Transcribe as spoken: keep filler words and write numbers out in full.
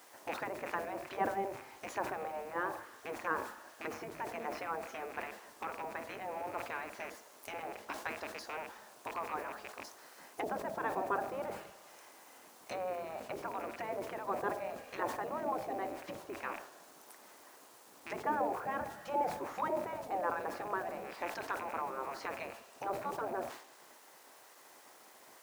Mujeres que tal vez pierden esa feminidad, esa belleza que la llevan siempre, por competir en mundos que a veces tienen aspectos que son poco ecológicos. Entonces, para compartir eh, esto con ustedes, les quiero contar que la salud emocional y física de cada mujer tiene su fuente en la relación madre-hija. Esto está comprobado, o sea que nosotros nos